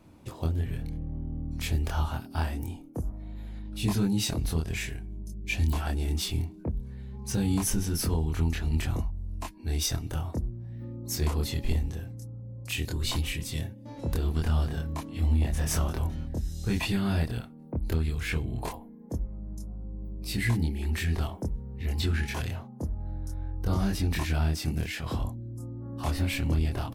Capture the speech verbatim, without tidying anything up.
喜欢的人，趁他还爱你，去做你想做的事，趁你还年轻，在一次次错误中成长，没想到最后却变得只独行世间，得不到的永远在骚动，被偏爱的都有恃无恐。其实你明知道人就是这样，当爱情只是爱情的时候，好像什么也打